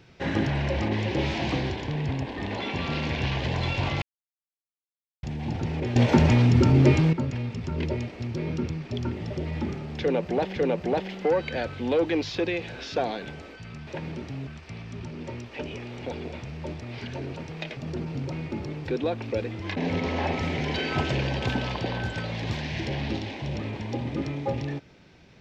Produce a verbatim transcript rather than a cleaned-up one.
Turn up left, turn up left fork at Logan City, sign. Good luck, Freddie.